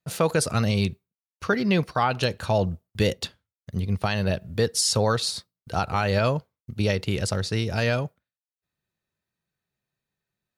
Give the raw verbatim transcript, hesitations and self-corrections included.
focus on a pretty new project called Bit, and you can find it at bitsource dot io, B I T S R C I O.